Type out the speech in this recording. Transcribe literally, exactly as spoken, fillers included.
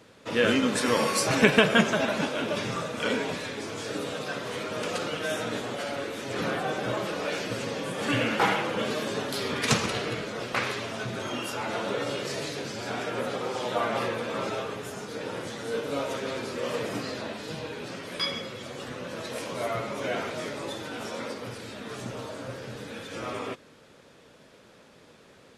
예. 본인은 필요 없어.